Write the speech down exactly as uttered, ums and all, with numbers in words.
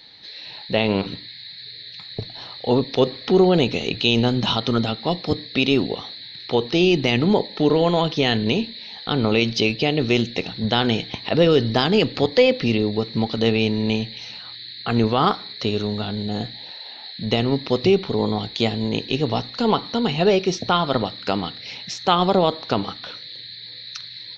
දැන් ඔය පොත් පුරවන එක එකේ ඉඳන් දහතුන දක්වා පොත් පිරෙව්වා. පොතේ දැනුම පුරවනවා කියන්නේ ආ knowledge එක කියන්නේ wealth එක, ධනය. හැබැයි ඔය ධනය පොතේ පිරෙව්වොත් මොකද වෙන්නේ? අනිවා තේරුම් ගන්න. දැනුම පොතේ පුරවනවා කියන්නේ ඒක වත්කමක් තමයි. හැබැයි ඒක ස්ථාවර වත්කමක්. ස්ථාවර වත්කමක්.